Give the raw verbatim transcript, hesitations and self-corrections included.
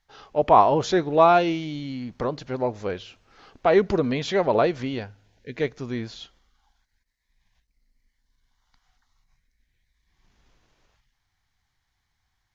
Opa, ou chego lá e pronto, e depois logo vejo. Pá, eu por mim chegava lá e via. E o que é que tu dizes?